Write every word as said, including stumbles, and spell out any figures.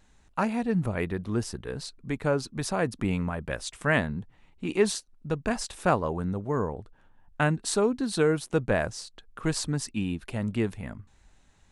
I had invited Lycidas because, besides being my best friend, he is the best fellow in the world, and so deserves the best Christmas Eve can give him.